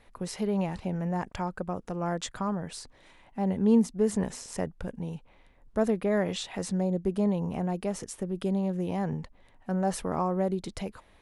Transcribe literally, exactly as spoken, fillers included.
was hitting at him in that talk about the large commerce. "And it means business," said Putney. "Brother Gerrish has made a beginning, and I guess it's the beginning of the end, unless we're all ready to take